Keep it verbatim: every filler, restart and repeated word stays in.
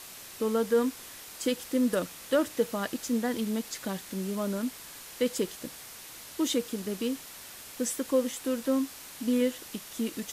Doladım, çektim dört. Dört defa içinden ilmek çıkarttım yuvanın ve çektim. Bu şekilde bir fıstık oluşturdum. bir, iki, üç,